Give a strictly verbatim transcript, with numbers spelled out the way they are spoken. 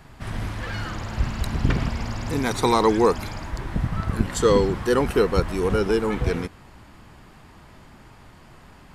And that's a lot of work. And so they don't care about the order, they don't get any.